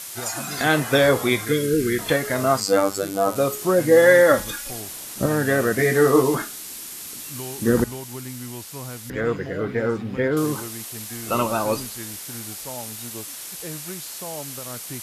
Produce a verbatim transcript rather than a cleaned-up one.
And there we go, we've taken ourselves another frigate. Lord, Lord willing, we will still have do, do, do, do. Where we can do Don't know what that was. Through the songs, because every psalm that I pick